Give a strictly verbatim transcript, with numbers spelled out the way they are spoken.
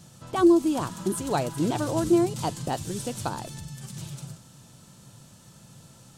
Download the app and see why it's never ordinary at Bet three sixty-five.